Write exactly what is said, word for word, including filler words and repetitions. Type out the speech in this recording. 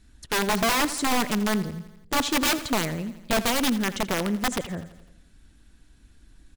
There was no sooner in London than she wrote to Mary, inviting her to go and visit her.